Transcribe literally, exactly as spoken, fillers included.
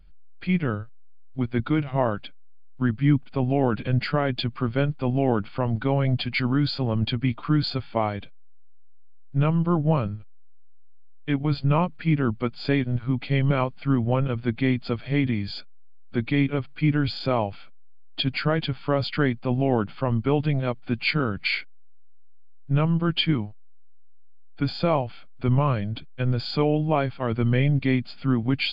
Peter, with a good heart, rebuked the Lord and tried to prevent the Lord from going to Jerusalem to be crucified. Number one. It was not Peter but Satan who came out through one of the gates of Hades, the gate of Peter's self, to try to frustrate the Lord from building up the church. Number two. The self, the mind, and the soul life are the main gates through which